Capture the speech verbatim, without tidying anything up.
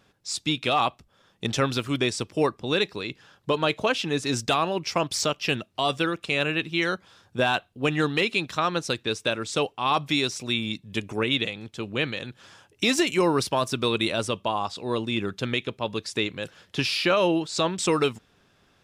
speak up in terms of who they support politically. But my question is, is Donald Trump such an other candidate here that when you're making comments like this that are so obviously degrading to women, is it your responsibility as a boss or a leader to make a public statement to show some sort of